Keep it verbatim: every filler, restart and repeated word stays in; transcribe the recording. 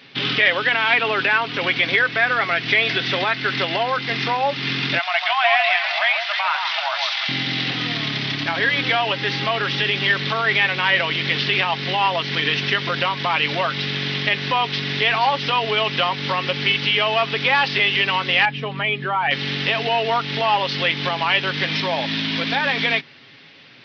Okay, we're going to idle her down so we can hear better. I'm going to change the selector to lower controls, and I'm going to go ahead and raise the box for us. Now here you go with this motor sitting here purring at an idle. You can see how flawlessly this chipper dump body works. And folks, it also will dump from the P T O of the gas engine on the actual main drive. It will work flawlessly from either control. With that, I'm going to